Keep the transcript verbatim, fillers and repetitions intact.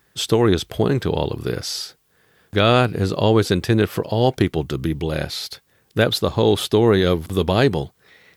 story is pointing to all of this. God has always intended for all people to be blessed. That's the whole story of the Bible.